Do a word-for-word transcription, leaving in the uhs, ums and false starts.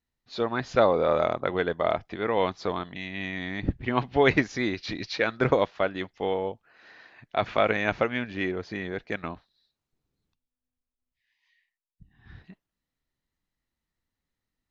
sono mai stato da, da- da quelle parti, però insomma, mi- prima o poi sì, ci, ci andrò a fargli un po', a fare- a farmi un giro, sì, perché no?